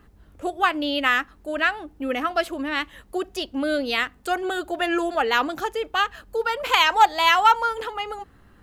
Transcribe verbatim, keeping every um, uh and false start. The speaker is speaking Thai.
ทุกวันนี้นะกูนั่งอยู่ในห้องประชุมใช่ไหมกูจิกมืออย่างเงี้ยจนมือกูเป็นรูหมดแล้วมึงเข้าใจปะกูเป็นแผลหมดแล้วว่ามึงทำไมมึง